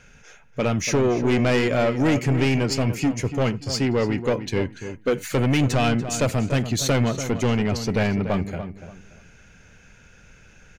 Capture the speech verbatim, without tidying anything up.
But I'm sure we may uh, reconvene at some future point to see where we've got to. But for the meantime, Stefan, thank you so much for joining us today in the bunker.